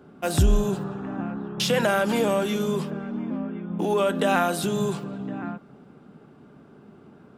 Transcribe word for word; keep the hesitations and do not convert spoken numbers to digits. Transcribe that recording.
Azul, Shena me or you, who are the Azul?